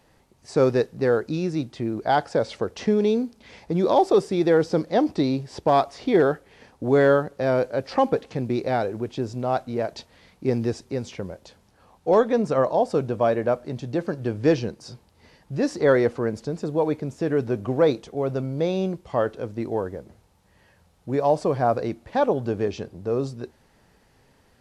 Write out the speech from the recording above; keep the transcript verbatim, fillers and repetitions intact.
so that they're easy to access for tuning. And you also see there are some empty spots here where a, a trumpet can be added, which is not yet in this instrument. Organs are also divided up into different divisions. This area, for instance, is what we consider the great or the main part of the organ. We also have a pedal division. Those that